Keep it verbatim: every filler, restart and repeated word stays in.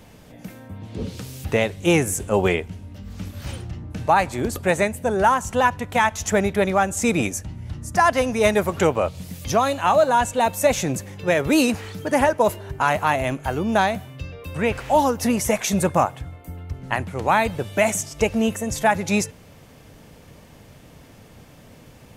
There is a way. Byju's presents the Last Lap to Catch twenty twenty-one series, starting the end of October. Join our Last Lap sessions, where we, with the help of I I M alumni, break all three sections apart and provide the best techniques and strategies